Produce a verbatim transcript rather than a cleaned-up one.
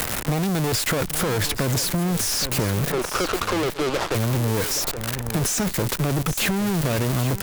Many men are struck first by the smooth skin and the wrist, and second by the peculiar writing on the